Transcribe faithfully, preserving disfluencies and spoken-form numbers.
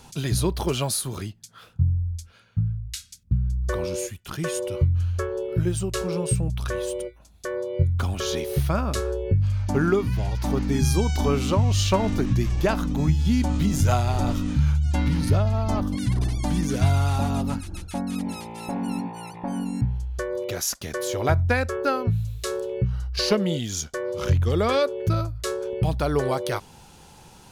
Les autres gens sourient. Quand je suis triste, les autres gens sont tristes. Quand j'ai faim, le ventre des autres gens chante des gargouillis bizarres. Bizarre, bizarre. Casquette sur la tête, chemise rigolote, pantalon à carreaux.